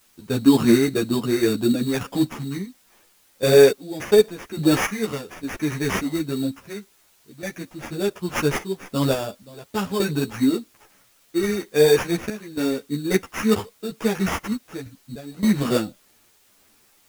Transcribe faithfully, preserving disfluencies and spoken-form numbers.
d'adorer, d'adorer de manière continue, euh, où en fait, est-ce que bien sûr, c'est ce que je vais essayer de montrer, eh bien que tout cela trouve sa source dans la, dans la parole de Dieu. Et euh, je vais faire une, une lecture eucharistique d'un livre